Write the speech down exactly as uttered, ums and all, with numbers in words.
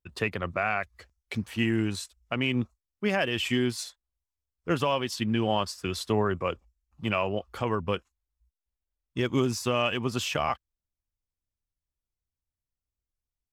taken aback, confused. I mean, we had issues. There's obviously nuance to the story, but, you know, I won't cover, but it was, uh, it was a shock.